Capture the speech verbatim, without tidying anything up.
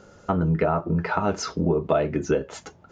Sternengarten Karlsruhe beigesetzt.